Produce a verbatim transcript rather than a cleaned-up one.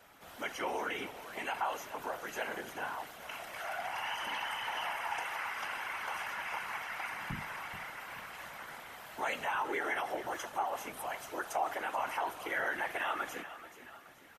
Majority in the House of Representatives now. Right now, we are in a whole bunch of policy fights. We're talking about healthcare and economics and